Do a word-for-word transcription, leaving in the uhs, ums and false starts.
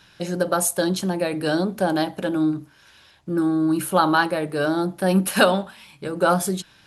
Ajuda bastante na garganta, né? Pra não, não inflamar a garganta. Então, eu gosto de